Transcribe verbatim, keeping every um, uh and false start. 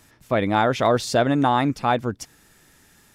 Fighting Irish are seven and nine, tied for